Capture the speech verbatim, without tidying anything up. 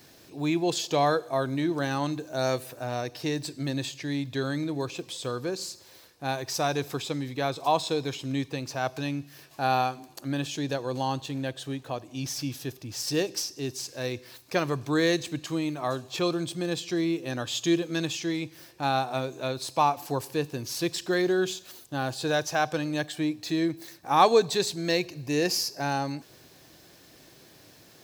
We will start our new round of uh, kids ministry during the worship service. Uh, excited for some of you guys. Also, there's some new things happening. Uh, a ministry that we're launching next week called E C fifty-six. It's a kind of a bridge between our children's ministry and our student ministry, uh, a, a spot for fifth and sixth graders. Uh, so that's happening next week too. I would just make this... Um,